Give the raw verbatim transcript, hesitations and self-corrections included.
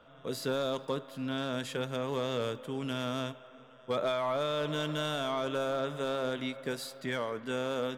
وساقتنا شهواتنا، وأعاننا على ذلك استعداد